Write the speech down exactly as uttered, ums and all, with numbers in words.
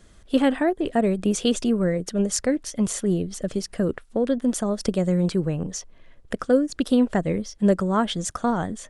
He had hardly uttered these hasty words when the skirts and sleeves of his coat folded themselves together into wings. The clothes became feathers, and the galoshes claws.